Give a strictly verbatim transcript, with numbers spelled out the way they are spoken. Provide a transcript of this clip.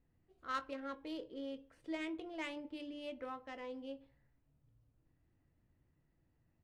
आप यहाँ पे एक स्लैंटिंग लाइन के लिए ड्रॉ कराएंगे।